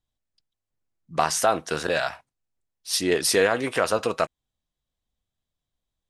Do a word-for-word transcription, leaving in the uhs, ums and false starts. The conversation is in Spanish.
Bastante, o sea, si, si hay alguien que vas a trotar